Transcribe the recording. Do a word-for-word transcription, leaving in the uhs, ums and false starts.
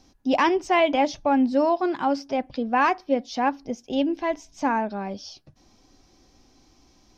Die Anzahl der Sponsoren aus der Privatwirtschaft ist ebenfalls zahlreich.